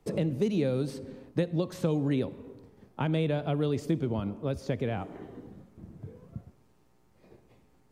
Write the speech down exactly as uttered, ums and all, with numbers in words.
and videos that look so real. I made a, a really stupid one. Let's check it out.